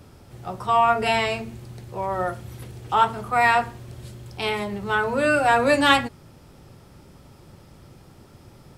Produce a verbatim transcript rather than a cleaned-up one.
a card game or art and craft, and my really, I really like